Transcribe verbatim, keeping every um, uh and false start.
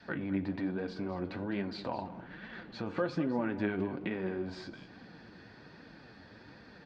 or you need to do this in order to reinstall. So the first thing you want to do is